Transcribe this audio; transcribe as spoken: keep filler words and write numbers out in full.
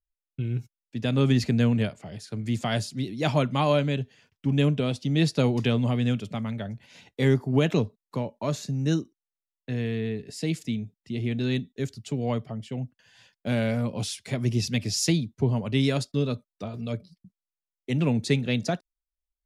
Mm. Der er noget, vi skal nævne her, faktisk. Som vi faktisk vi, jeg holdt meget øje med det. Du nævnte også, de mister jo Odell, nu har vi nævnt det snart mange gange. Eric Weddle går også ned, øh, safetyen, de er hævet ned ind efter to år i pension. Øh, og kan, man kan se på ham, og det er også noget, der, der nok ændrer nogle ting rent taktisk.